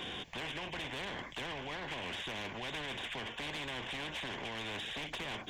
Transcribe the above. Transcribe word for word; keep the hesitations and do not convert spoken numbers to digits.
there's nobody there. They're a warehouse. Uh, whether it's for feeding our future or the C CAP